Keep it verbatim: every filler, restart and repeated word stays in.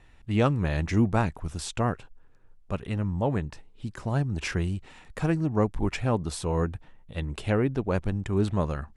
The young man drew back with a start, but in a moment he climbed the tree, cutting the rope which held the sword, and carried the weapon to his mother.